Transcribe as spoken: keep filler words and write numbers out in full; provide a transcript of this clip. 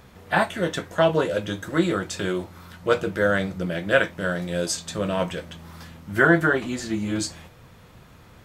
accurate to probably a degree or two what the bearing, the magnetic bearing is to an object. Very, very easy to use.